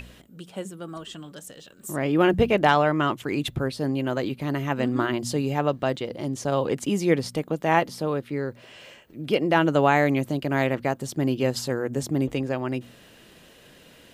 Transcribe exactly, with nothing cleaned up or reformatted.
because of emotional decisions. Right. You want to pick a dollar amount for each person, you know, that you kind of have in mm-hmm. mind. So you have a budget. And so it's easier to stick with that. So if you're getting down to the wire and you're thinking, all right, I've got this many gifts or this many things I want to